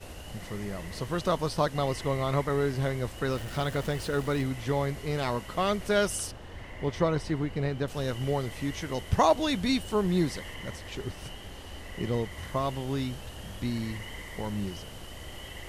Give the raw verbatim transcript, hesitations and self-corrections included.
for the album. So first off, let's talk about what's going on. Hope everybody's having a very lucky Hanukkah. Thanks to everybody who joined in our contests. We'll try to see if we can definitely have more in the future. It'll probably be for music. That's the truth. It'll probably be for music.